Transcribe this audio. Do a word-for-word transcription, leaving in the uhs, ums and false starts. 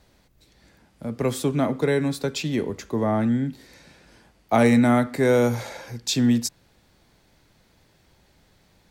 Pro vstup na Ukrajinu stačí očkování a jinak čím víc